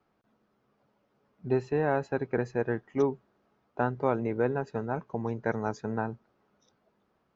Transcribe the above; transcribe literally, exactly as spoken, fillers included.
Desea hacer crecer el club, tanto al nivel nacional como internacional.